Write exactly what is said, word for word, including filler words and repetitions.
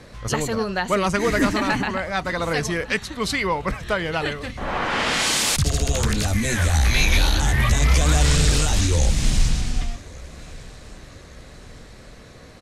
La segunda. La segunda bueno, sí. la segunda que va a sonar hasta que la recibe. Exclusivo, pero está bien, dale. Por la Mega. Mega. Ataca la radio.